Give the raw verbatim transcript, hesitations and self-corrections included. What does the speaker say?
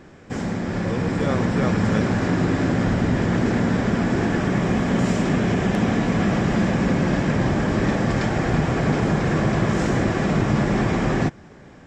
这样这样才。